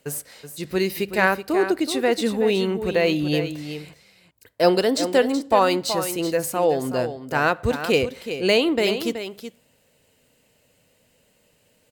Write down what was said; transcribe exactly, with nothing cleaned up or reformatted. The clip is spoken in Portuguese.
de purificar tudo que tiver de ruim por aí. É um grande turning point, assim, dessa onda, tá? Por quê? Lembrem que